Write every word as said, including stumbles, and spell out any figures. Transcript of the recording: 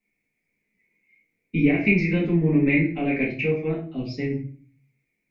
Hi ha fins i tot un monument a la carxofa al centre.